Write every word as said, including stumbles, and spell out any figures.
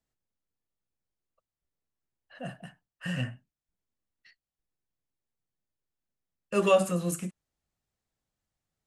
Eu gosto das músicas.